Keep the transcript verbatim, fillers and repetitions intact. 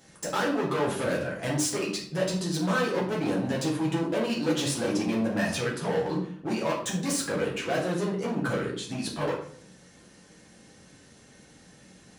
I will go further and state that it is my opinion that if we do any legislating in the matter at all, we ought to discourage rather than encourage these poets.